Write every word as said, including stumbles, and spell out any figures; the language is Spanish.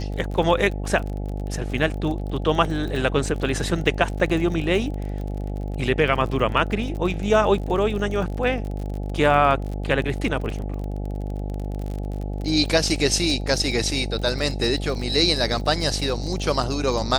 es como, es, o sea, si al final tú, tú tomas la conceptualización de casta que dio Milei y le pega más duro a Macri hoy día, hoy por hoy, un año después, que a, que a la Cristina, por ejemplo. Y casi que sí, casi que sí, totalmente. De hecho, Milei en la campaña ha sido mucho más duro con